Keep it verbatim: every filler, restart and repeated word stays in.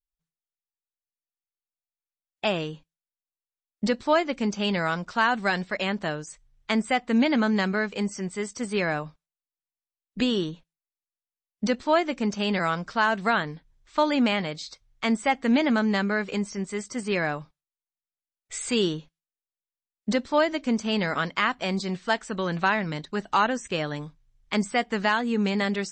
A. Deploy the container on Cloud Run for Anthos, and set the minimum number of instances to zero. B. Deploy the container on Cloud Run, fully managed, and set the minimum number of instances to zero. C. Deploy the container on App Engine Flexible Environment with autoscaling, and set the value min underscore